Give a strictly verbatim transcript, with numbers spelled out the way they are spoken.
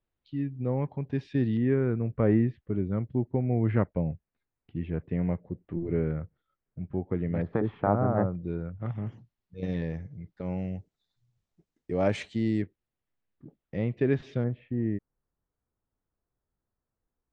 que não aconteceria num país, por exemplo, como o Japão, que já tem uma cultura um pouco ali Mais mais fechada, né? fechada. Aham. É, então eu acho que é interessante